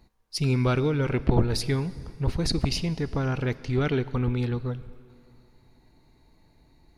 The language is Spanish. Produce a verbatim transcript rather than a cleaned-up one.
Sin embargo, la repoblación no fue suficiente para reactivar la economía local.